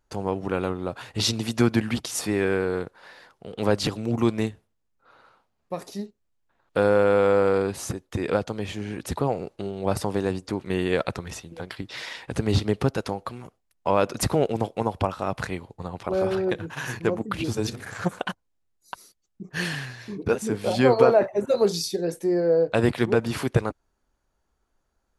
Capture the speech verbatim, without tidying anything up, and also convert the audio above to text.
Attends, bah, oulala, oulala. J'ai une vidéo de lui qui se fait, euh, on on va dire, moulonner. Par qui? Euh, c'était. Attends, mais je, je- tu sais quoi, on, on va s'enlever la vidéo. Mais attends, mais c'est une dinguerie. Attends, mais j'ai mes potes, attends, comment. Oh, attends, tu sais quoi, on en, on en reparlera après, gros. On en reparlera Ouais, ouais, après. ouais, parce que je Il y a m'en beaucoup de choses à dire. Putain, ce vieux Après, ouais, bab. la Casa, moi, j'y suis resté. euh, Avec le baby-foot à l'intérieur.